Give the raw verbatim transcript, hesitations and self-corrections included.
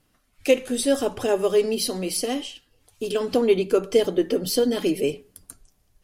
Quelques heures après avoir émis son message, il entend l'hélicoptère de Thompson arriver.